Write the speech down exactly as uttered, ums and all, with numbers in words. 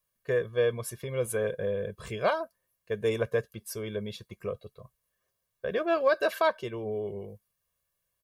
ומוסיפים לזה בחירה, כדי לתת פיצוי למי שתקלוט אותו. ואני אומר, what the fuck, כאילו,